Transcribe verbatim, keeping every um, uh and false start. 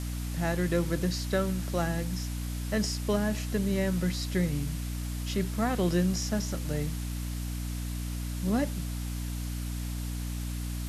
pattered over the stone flags, and splashed in the amber stream. She prattled incessantly. What